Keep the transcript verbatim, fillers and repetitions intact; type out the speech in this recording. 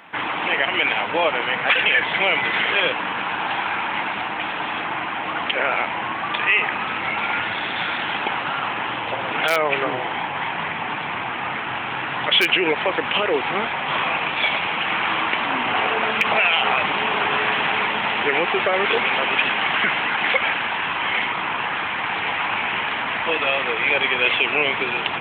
Nigga, I'm in that water, nigga. I can't swim, but shit. God damn. Hell no. I should drew a fucking puddle, huh? Yeah, what's the time again? Hold on, hold on. You gotta get that shit room because it's